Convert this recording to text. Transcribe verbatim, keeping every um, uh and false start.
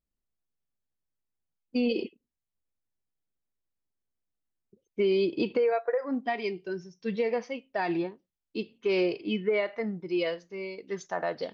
Y sí, y te iba a preguntar, y entonces tú llegas a Italia y qué idea tendrías de, de estar allá.